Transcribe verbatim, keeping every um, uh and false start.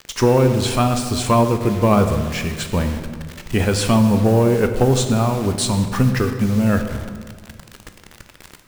Destroyed as fast as Father could buy them, she explained. He has found the boy a post now with some printer in America.